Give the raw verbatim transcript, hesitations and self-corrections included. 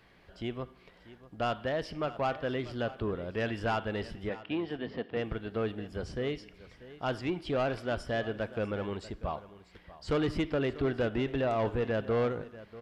da décima quarta legislatura, realizada nesse dia quinze de setembro de dois mil e dezesseis, às vinte horas, da sede da Câmara Municipal. Solicito a leitura da Bíblia ao vereador